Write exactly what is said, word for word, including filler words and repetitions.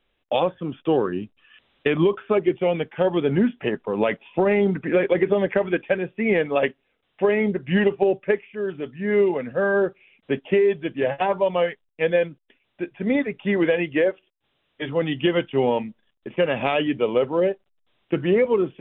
awesome story. It looks like it's on the cover of the newspaper, like framed, like, like it's on the cover of the Tennessean, like framed beautiful pictures of you and her, the kids, if you have them. I, and then th- to me, the key with any gift is when you give it to them, it's kind of how you deliver it. To be able to